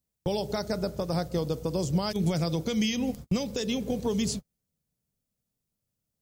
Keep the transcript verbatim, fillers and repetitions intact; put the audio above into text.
colocar que a deputada Raquel, o deputado Osmar e o governador Camilo não teriam compromisso